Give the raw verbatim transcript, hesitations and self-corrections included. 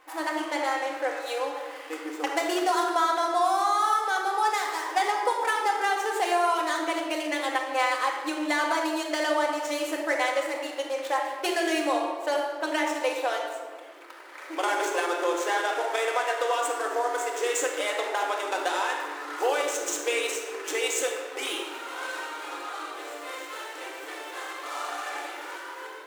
Na nakita namin from you. Thank you so much. At nandito ang mama mo. Mama mo, na, alam ko proud na proud siya sa'yo na ang galing-galing ng anak niya. At yung laban ninyong dalawa ni Jason Fernandez, nandito din siya. Tinuloy mo. So, congratulations. Maraming salamat, Coach. Sana kung kayo naman natuwa sa performance ni Jason, eh, itong dapat yung tandaan. Voice space Jason B.